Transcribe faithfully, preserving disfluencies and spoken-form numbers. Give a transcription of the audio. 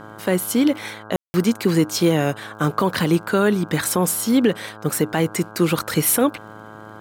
facile. Vous dites que vous étiez un cancre à l'école, hypersensible, donc ça n'a pas été toujours très simple.